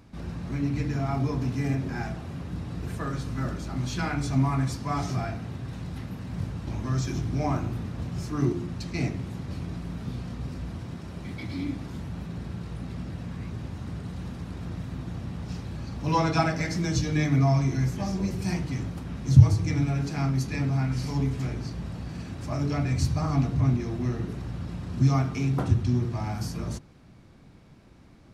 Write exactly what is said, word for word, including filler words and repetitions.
When you get there, I will begin at the first verse. I'm going to shine a sermonic spotlight on verses one through ten. Oh Lord God, I excellence your name in all the earth. Father, we thank you. It's once again another time we stand behind this holy place. Father God, to expound upon your word. We aren't able to do it by ourselves.